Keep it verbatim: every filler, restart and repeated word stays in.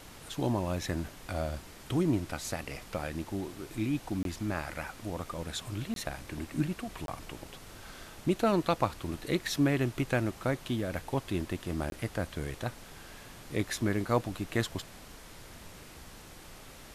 suomalaisen ää, toimintasäde tai niin kuin liikkumismäärä vuorokaudessa on lisääntynyt, yli tuplaantunut. Mitä on tapahtunut? Eikö meidän pitänyt kaikki jäädä kotiin tekemään etätöitä? Eikö meidän kaupunkikeskus